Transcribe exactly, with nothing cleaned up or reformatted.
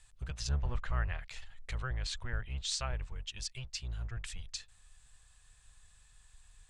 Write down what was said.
Look at the Temple of Karnak, covering a square each side of which is eighteen hundred feet.